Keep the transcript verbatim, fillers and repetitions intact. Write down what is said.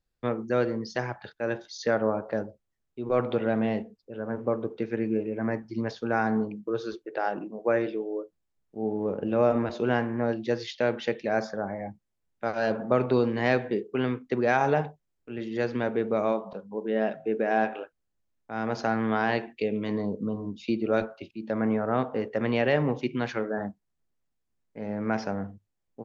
لما بتزود المساحة بتختلف في السعر وهكذا. في برضه الرامات الرامات برضه بتفرق. الرامات دي المسؤولة عن البروسيس بتاع الموبايل و... واللي هو مسؤول عن إن هو الجهاز يشتغل بشكل أسرع يعني. فبرضه النهاية ب... كل ما بتبقى أعلى كل الجهاز ما بيبقى أفضل وبيبقى بيبقى أغلى. فمثلا معاك من من في دلوقتي في تمانية رام تمانية رام وفي اتناشر رام، آه، مثلا.